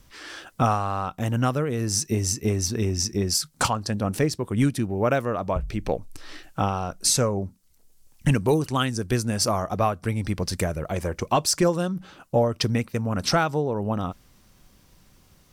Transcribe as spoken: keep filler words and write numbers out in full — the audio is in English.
Uh, and another is is is is is content on Facebook or YouTube or whatever about people. Uh, so, you know, both lines of business are about bringing people together, either to upskill them or to make them want to travel or want to